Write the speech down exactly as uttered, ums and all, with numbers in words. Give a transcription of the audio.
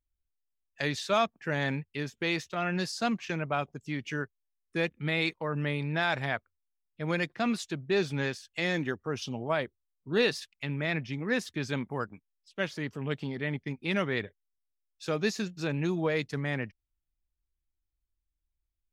A soft trend is based on an assumption about the future that may or may not happen. And when it comes to business and your personal life, risk and managing risk is important, especially if you're looking at anything innovative. So this is a new way to manage